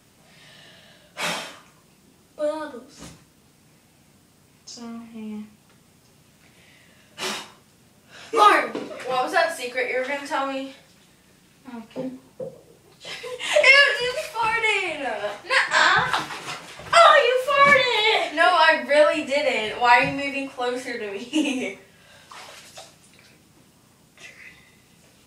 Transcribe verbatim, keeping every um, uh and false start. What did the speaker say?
Bubbles. So, yeah. Martin! What was that secret you were going to tell me? Okay. It was you farting! Nuh-uh! Oh, you farted! No, I really didn't. Why are you moving closer to me?